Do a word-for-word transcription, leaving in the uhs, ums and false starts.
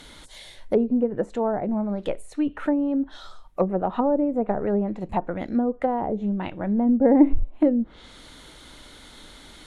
that you can get at the store. I normally get sweet cream. Over the holidays, I got really into the peppermint mocha, as you might remember. And